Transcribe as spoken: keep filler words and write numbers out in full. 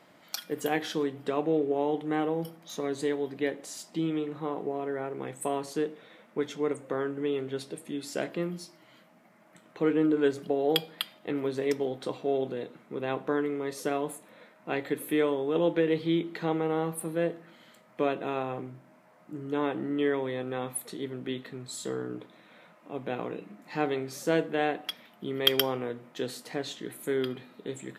It's actually double-walled metal, so I was able to get steaming hot water out of my faucet, which would have burned me in just a few seconds. Put it into this bowl and was able to hold it without burning myself. I could feel a little bit of heat coming off of it, but um, not nearly enough to even be concerned about it. Having said that, you may want to just test your food if you're